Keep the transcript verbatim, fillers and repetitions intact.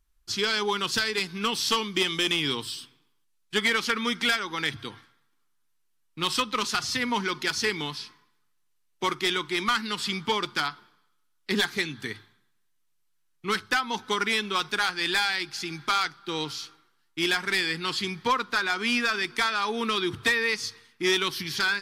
Ciudad de Buenos Aires no son bienvenidos. Yo quiero ser muy claro con esto. Nosotros hacemos lo que hacemos porque lo que más nos importa es la gente. No estamos corriendo atrás de likes, impactos y las redes. Nos importa la vida de cada uno de ustedes y de los